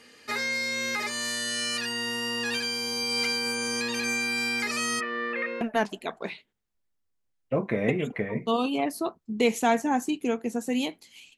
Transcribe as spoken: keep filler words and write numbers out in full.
Antártica, pues. Ok, ok. Todo y eso, de salsas así, creo que esas serían.